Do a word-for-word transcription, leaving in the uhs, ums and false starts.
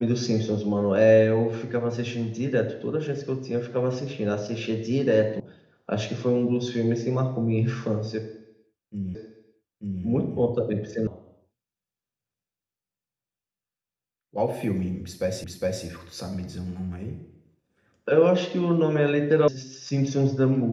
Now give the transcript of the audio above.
dos Simpsons, mano. É, eu ficava assistindo direto, toda chance que eu tinha, eu ficava assistindo, assistia direto. Acho que foi um dos filmes que marcou minha infância. Hum, Muito hum. bom também, por sinal. Qual filme específico, específico? Tu sabe me dizer um nome aí? Eu acho que o nome é literalmente Simpsons The Movie.